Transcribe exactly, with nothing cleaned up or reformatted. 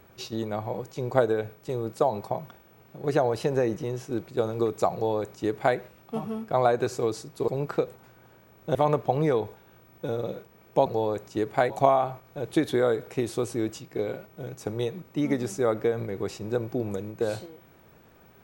然后尽快的进入状况。我想我现在已经是比较能够掌握节拍。嗯、刚来的时候是做功课，南方的朋友，呃，包括节拍，夸呃最主要可以说是有几个呃层面。第一个就是要跟美国行政部门的